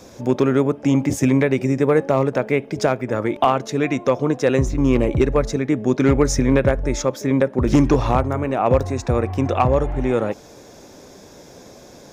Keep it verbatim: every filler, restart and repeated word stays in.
বোতলের উপর তিনটি সিলিন্ডার রেখে দিতে পারে তাহলে তাকে একটি চাক দিতে হবে। আর ছেলেটি তখনই চ্যালেঞ্জটি নিয়ে নেয়। এরপর ছেলেটি বোতলের উপর সিলিন্ডার রাখতে সব সিলিন্ডার পড়ে, কিন্তু হার না মেনে আবারও চেষ্টা করে, কিন্তু আবারও ফেলিওর হয়।